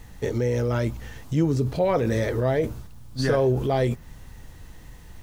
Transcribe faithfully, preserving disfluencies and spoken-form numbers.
And man, like, you was a part of that, right? Yeah. So, like,